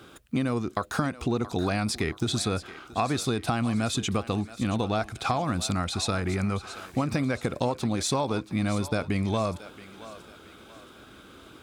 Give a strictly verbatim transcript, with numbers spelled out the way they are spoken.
you know, our current political landscape. This is a obviously a timely message about the, you know, the lack of tolerance in our society. And the one thing that could ultimately solve it, you know, is that being love.